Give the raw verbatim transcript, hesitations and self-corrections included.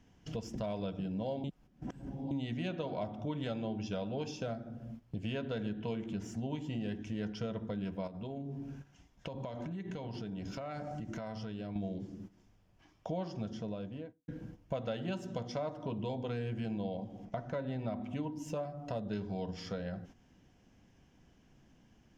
што стала віном. Не ведаў, адкуль яно ўзялося, ведалі толькі слугі, якія чэрпалі ваду, то паклікаў жаніха і кажа яму: «Кожны чалавек падае спачатку добрае віно, а калі нап'юцца, тады горшае».